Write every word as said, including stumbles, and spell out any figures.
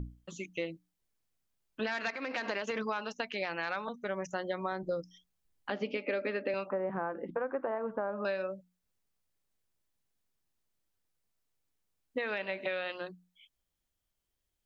Así que la verdad que me encantaría seguir jugando hasta que ganáramos, pero me están llamando. Así que creo que te tengo que dejar. Espero que te haya gustado el juego. Qué bueno, qué bueno.